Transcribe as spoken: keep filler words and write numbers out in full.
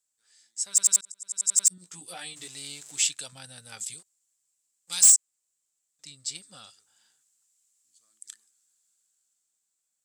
Sasa mtu aendelee kushikamana navyo, basi njema